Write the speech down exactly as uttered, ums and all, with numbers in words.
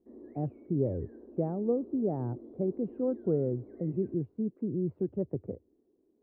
S P A. Download the app, take a short quiz, and get your C P E certificate.